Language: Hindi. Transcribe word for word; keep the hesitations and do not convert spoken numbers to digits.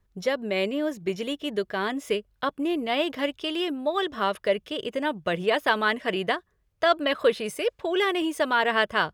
जब मैंने उस बिजली की दुकान से अपने नए घर के लिए मोल भाव करके इतना बढ़िया सामान खरीदा तब मैं खुशी से फूला नहीं समा रहा था।